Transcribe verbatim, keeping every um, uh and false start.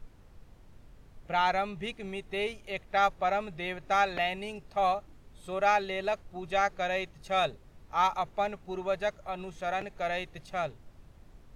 प्रारम्भिक मीतेइ एकटा परम देवता लैनिंग थौ सोरालेलक पूजा करैत छल आ अपन पूर्वजक अनुसरण करैत छल।